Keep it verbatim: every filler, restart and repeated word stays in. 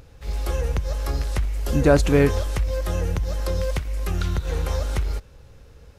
Just wait.